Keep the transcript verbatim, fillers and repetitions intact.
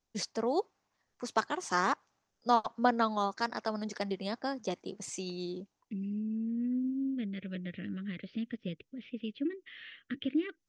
Justru Puspakarsa no, menongolkan atau menunjukkan dirinya ke Jati Besi. Hmm, bener-bener emang harusnya ke Jati Besi sih. Cuman akhirnya